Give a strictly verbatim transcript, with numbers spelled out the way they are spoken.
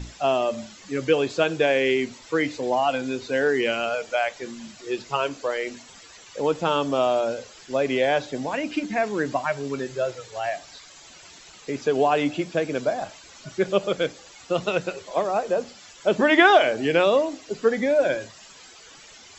Um, you know, Billy Sunday preached a lot in this area back in his time frame. And one time, uh, a lady asked him, "Why do you keep having revival when it doesn't last?" He said, "Why do you keep taking a bath?" All right, that's that's pretty good. You know, that's pretty good.